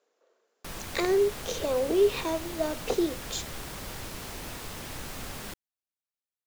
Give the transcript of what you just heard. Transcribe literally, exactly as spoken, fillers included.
And can we have the peach?